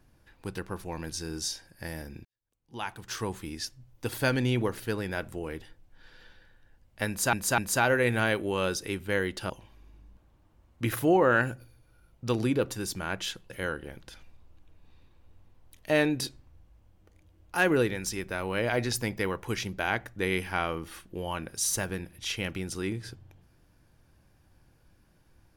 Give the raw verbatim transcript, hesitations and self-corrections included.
with their performances and lack of trophies. The Femini were filling that void. And Saturday night was a very tough. Before the lead up to this match, arrogant. And I really didn't see it that way. I just think they were pushing back. They have won seven Champions Leagues.